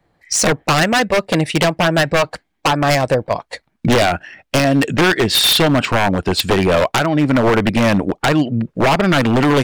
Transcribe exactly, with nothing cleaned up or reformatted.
So buy my book, and if you don't buy my book, buy my other book. Yeah, and there is so much wrong with this video. I don't even know where to begin. I, Robin and I literally